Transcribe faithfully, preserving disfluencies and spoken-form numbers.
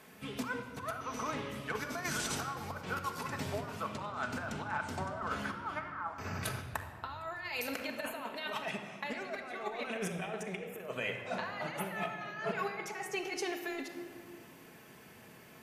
You'll get amazed at how much of the put forms a bond that lasts forever. Come on now. All right, let me get this off now. I you look like a woman who's about to get filthy. Uh, this time around, we're testing kitchen food.